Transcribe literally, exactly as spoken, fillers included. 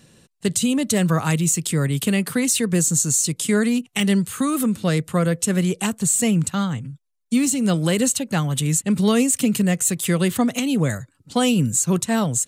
The team at Denver I D Security can increase your business's security and improve employee productivity at the same time. Using the latest technologies, employees can connect securely from anywhere: planes, hotels,